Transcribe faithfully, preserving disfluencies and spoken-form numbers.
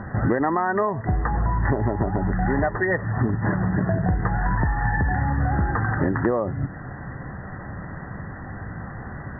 Buena mano. Pinapies. Thank you.